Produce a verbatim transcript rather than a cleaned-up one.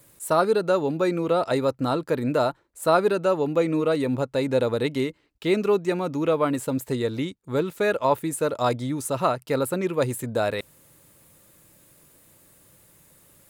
ಸಾವಿರದ ಒಂಬೈನೂರ ಐವತ್ನಾಲ್ಕರಿಂದ ಸಾವಿರದ ಒಂಬೈನೂರ ಎಂಬತ್ತೈದರವರೆಗೆ ಕೇಂದ್ರೋದ್ಯಮ ದೂರವಾಣಿ ಸಂಸ್ಥೆಯಲ್ಲಿ ವೆಲ್ಫೇರ್ ಆಫೀಸರ್ ಆಗಿಯೂ ಸಹ ಕೆಲಸ ನಿರ್ವಹಿಸಿದ್ದಾರೆ.